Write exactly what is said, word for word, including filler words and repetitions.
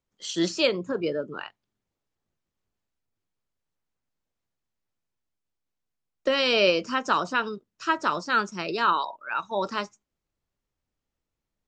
实线特别的暖。对，他早上他早上才要，然后他